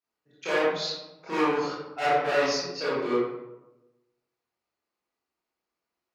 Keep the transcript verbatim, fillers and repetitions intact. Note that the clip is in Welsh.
Jobs, clywch, arbais, tewdwr.